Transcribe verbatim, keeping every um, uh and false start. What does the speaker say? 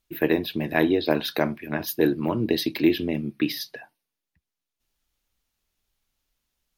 diferents medalles als Campionats del món de ciclisme en pista.